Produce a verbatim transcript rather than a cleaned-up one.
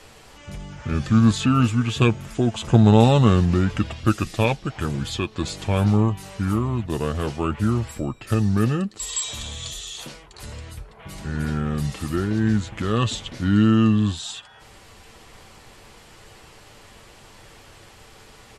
And through the series, we just have folks coming on and they get to pick a topic, and we set this timer here that I have right here for ten minutes. And today's guest is